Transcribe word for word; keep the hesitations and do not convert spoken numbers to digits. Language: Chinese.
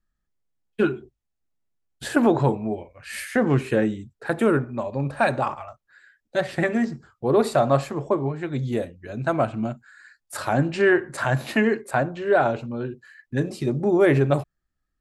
是不恐怖，是不悬疑，他就是脑洞太大了。但谁能，我都想到是不是会不会是个演员，他把什么残肢、残肢、残肢啊，什么人体的部位扔到